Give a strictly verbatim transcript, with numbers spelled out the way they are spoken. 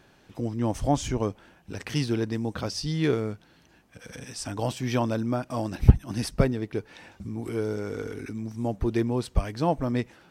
convenu en France sur la crise de la démocratie. Euh, c'est un grand sujet en Allemagne, en, Allemagne, en Espagne avec le, euh, le mouvement Podemos, par exemple. Hein, mais